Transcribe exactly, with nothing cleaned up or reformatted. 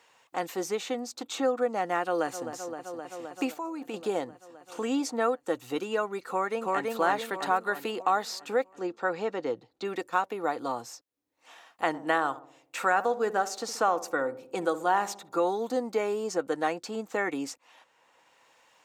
and physicians to children and adolescents. Before we begin, please note that video recording and flash photography are strictly prohibited due to copyright laws. And now, travel with us to Salzburg in the last golden days of the nineteen thirties